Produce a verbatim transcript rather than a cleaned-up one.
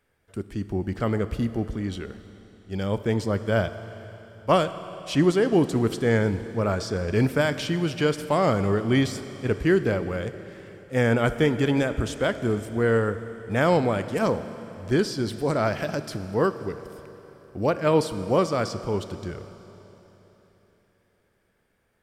with people, becoming a people pleaser, you know, things like that. But she was able to withstand what I said. In fact, she was just fine, or at least it appeared that way. And I think getting that perspective where now I'm like, yo, this is what I had to work with. What else was I supposed to do?